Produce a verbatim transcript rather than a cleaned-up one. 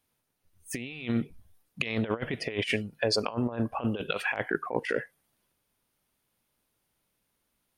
Thiem gained a reputation as an online pundit of hacker culture.